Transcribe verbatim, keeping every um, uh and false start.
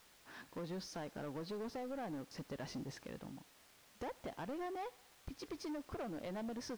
ごじゅっさいからごじゅうごさいぐらいの設定らしいんですけれども。だってあれがね、ピチピチの黒のエナメルスー